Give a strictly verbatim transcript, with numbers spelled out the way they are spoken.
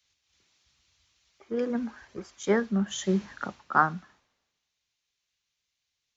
фильм исчезнувший капкан